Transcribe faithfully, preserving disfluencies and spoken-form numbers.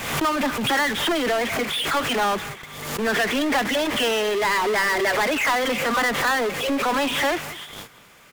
Vamos a escuchar al suegro, este chico que nos, nos hacía hincapié en que la, la, la pareja de él está embarazada de cinco meses